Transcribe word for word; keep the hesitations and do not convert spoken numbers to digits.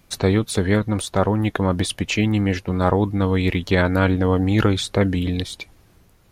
остается верным сторонником обеспечения международного и регионального мира и стабильности.